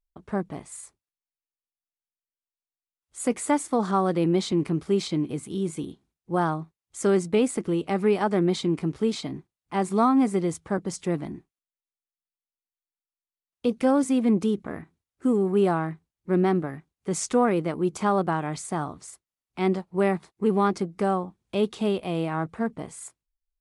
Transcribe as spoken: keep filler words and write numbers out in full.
purpose. Successful holiday mission completion is easy. Well, so is basically every other mission completion, as long as it is purpose-driven. It goes even deeper: who we are, remember, the story that we tell about ourselves, and where we want to go, aka our purpose.